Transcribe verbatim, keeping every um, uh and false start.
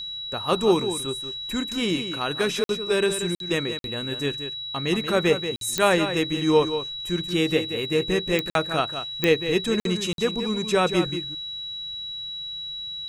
Daha doğrusu Türkiye'yi kargaşalıklara sürükleme planıdır. Amerika ve İsrail de biliyor, Türkiye'de H D P P K K ve FETÖ'nün içinde bulunacağı bir